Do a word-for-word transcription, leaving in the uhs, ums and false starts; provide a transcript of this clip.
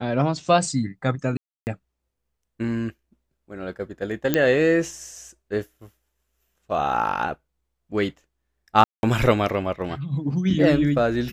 A ver, vamos fácil. Capital de Italia. Mm, bueno, la capital de Italia es... eh, fa- Wait. Ah, Roma, Roma, Roma, Roma. Uy, uy, Bien uy. fácil.